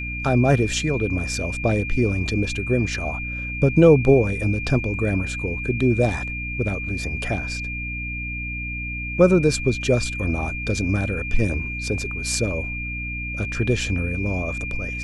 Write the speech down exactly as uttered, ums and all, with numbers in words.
I might have shielded myself by appealing to Mister Grimshaw, but no boy in the Temple Grammar School could do that without losing caste. Whether this was just or not doesn't matter a pin, since it was so, a traditionary law of the place.